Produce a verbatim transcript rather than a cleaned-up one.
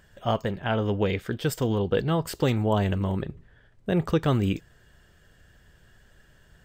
up and out of the way for just a little bit, and I'll explain why in a moment. Then click on the